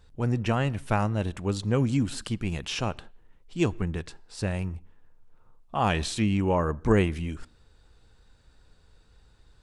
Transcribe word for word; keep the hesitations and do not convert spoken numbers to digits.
When the giant found that it was no use keeping it shut, he opened it, saying, "I see you are a brave youth.